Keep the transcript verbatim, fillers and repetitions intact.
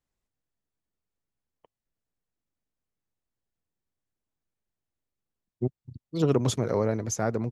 مفيش غير الموسم الاولاني بس عادي.